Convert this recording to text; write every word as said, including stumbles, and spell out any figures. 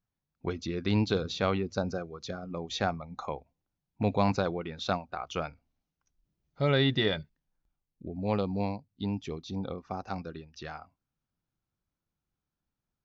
伟杰拎着宵夜站在我家楼下门口，目光在我脸上打转。喝了一点。我摸了摸因酒精而发烫的脸颊。